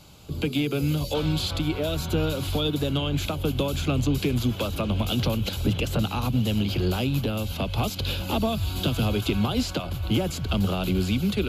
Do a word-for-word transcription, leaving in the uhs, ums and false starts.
begeben und die erste Folge der neuen Staffel Deutschland sucht den Superstar nochmal anschauen. Habe ich gestern Abend nämlich leider verpasst, aber dafür habe ich den Meister jetzt am Radio sieben Telefon.